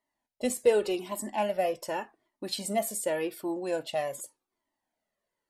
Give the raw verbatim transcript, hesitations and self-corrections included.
This building has an elevator which is necessary for wheelchairs.